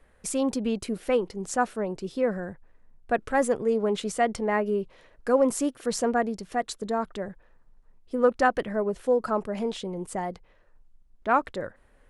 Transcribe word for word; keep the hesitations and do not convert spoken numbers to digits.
He seemed to be too faint and suffering to hear her, but presently when she said to Maggie, "Go and seek for somebody to fetch the doctor," he looked up at her with full comprehension and said, "Doctor,